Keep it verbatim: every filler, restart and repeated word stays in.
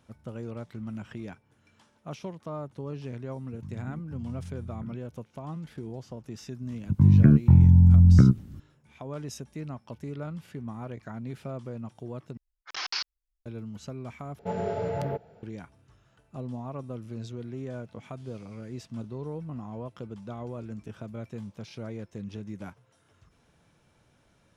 التغيرات المناخية. الشرطة توجه اليوم الاتهام لمنفذ عملية الطعن في وسط سيدني التجاري أمس. حوالي ستين قتيلا في معارك عنيفة بين قوات المسلحة في سوريا. المعارضة الفنزويلية تحذر الرئيس مادورو من عواقب الدعوة لانتخابات تشريعية جديدة.